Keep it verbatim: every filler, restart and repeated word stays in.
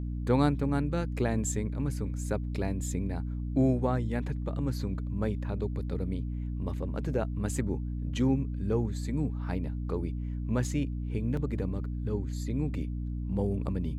ꯇꯣꯉꯥꯟ ꯇꯣꯉꯥꯟꯕ ꯀ꯭ꯂꯦꯟꯁꯤꯡ ꯑꯃꯁꯨꯡ ꯁꯕꯀ꯭ꯂꯦꯟꯁꯤꯡꯅ ꯎ ꯋꯥ ꯌꯥꯟꯊꯠꯄ ꯑꯃꯁꯨꯡ ꯃꯩ ꯊꯥꯗꯣꯛꯄ ꯇꯧꯔꯝꯃꯤ꯫ ꯃꯐꯝ ꯑꯗꯨꯗ ꯃꯁꯤꯕꯨ ꯓꯨꯝ ꯂꯧꯎ ꯁꯤꯡꯎ ꯍꯥꯏꯅ ꯀꯧꯏ꯫ ꯃꯁꯤ ꯍꯤꯡꯅꯕꯒꯤꯗꯃꯛ ꯂꯧꯎ ꯁꯤꯡꯎꯒꯤ ꯃꯑꯣꯡ ꯑꯃꯅꯤ꯫